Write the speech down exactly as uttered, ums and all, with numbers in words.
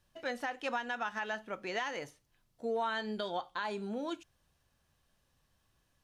Pensar que van a bajar las propiedades cuando hay mucho